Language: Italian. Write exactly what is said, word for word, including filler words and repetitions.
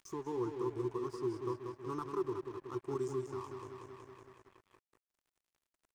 Il suo volto, ben conosciuto, non ha prodotto alcun risultato.